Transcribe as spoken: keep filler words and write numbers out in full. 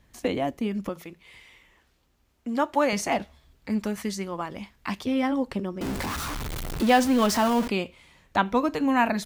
hace ya tiempo, en fin. No puede ser. Entonces digo, vale, aquí hay algo que no me encaja. Y ya os digo, es algo que tampoco tengo una respuesta